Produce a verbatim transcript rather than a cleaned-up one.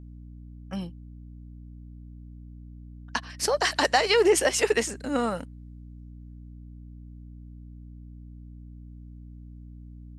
うん。あ、そうだ、あ、大丈夫です、大丈夫です。うん。